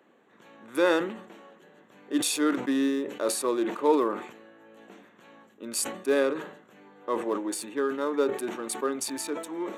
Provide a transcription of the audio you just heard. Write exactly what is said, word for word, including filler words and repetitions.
then it should be a solid color instead of what we see here now that the transparency is set to